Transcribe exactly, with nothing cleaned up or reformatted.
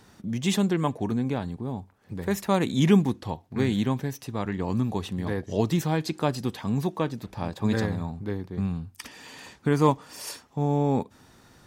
뮤지션들만 고르는 게 아니고요. 네. 페스티벌의 이름부터 음. 왜 이런 페스티벌을 여는 것이며 네네. 어디서 할지까지도 장소까지도 다 정했잖아요. 네, 네, 네. 음. 그래서 어,